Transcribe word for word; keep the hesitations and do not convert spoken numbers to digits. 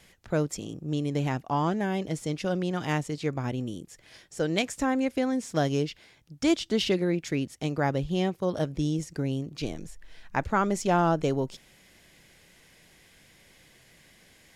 protein, meaning they have all nine essential amino acids your body needs. So next time you're feeling sluggish, ditch the sugary treats and grab a handful of these green gems. I promise y'all they will